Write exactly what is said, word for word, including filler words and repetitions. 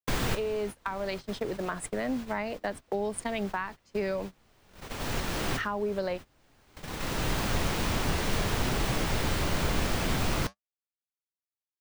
is our relationship with the masculine, right? That's all stemming back to how we relate.